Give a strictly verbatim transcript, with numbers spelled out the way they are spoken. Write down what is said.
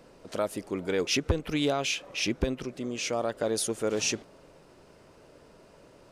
traficul greu și pentru Iași, și pentru Timișoara, care suferă și